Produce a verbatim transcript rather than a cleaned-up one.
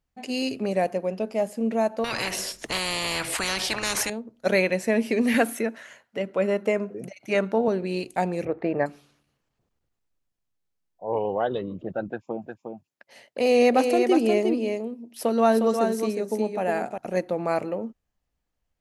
Aquí, mira, te cuento que hace un rato este, fui al gimnasio, regresé al gimnasio, después de, tem- Sí. de tiempo volví a mi rutina. Oh, vale, ¿y qué tal te fue? ¿Te fue? Eh, Eh, bastante bastante bien, bien, solo algo solo algo sencillo como sencillo como para para... retomarlo.